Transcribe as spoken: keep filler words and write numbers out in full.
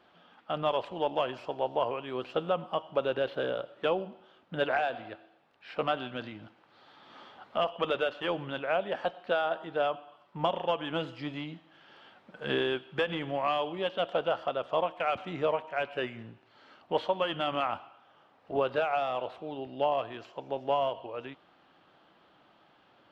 أن رسول الله صلى الله عليه وسلم أقبل ذات يوم من العالية شمال المدينة، أقبل ذات يوم من العالية حتى إذا مر بمسجد بني معاوية فدخل فركع فيه ركعتين وصلينا معه، ودعا رسول الله صلى الله عليه وسلم